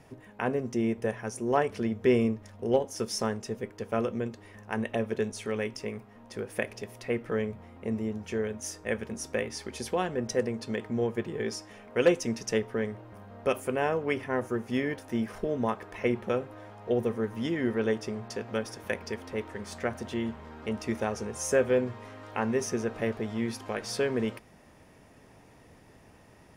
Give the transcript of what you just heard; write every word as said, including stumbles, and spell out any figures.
And indeed, there has likely been lots of scientific development and evidence relating to effective tapering in the endurance evidence space, which is why I'm intending to make more videos relating to tapering. But for now, we have reviewed the hallmark paper, or the review relating to most effective tapering strategy in two thousand seven, and this is a paper used by so many